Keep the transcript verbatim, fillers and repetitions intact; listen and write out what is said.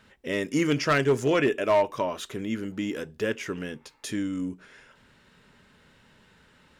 And even trying to avoid it at all costs can even be a detriment to